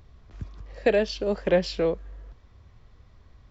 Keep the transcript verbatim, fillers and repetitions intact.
хорошо хорошо